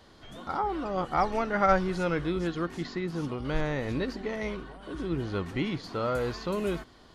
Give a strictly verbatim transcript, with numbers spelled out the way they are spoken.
I don't know. I wonder how he's gonna do his rookie season, but man, in this game, this dude is a beast. Uh, as soon as